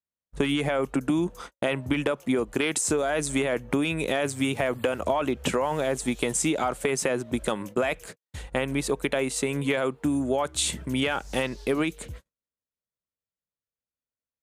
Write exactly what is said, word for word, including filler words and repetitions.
So you have to do and build up your grid. So as we are doing, as we have done all it wrong, as we can see our face has become black, and Miss Okita is saying you have to watch Mia and Eric.